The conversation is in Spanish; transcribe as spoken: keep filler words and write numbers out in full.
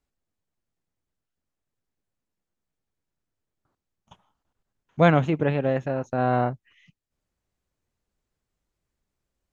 Bueno, sí, prefiero esa, o sea,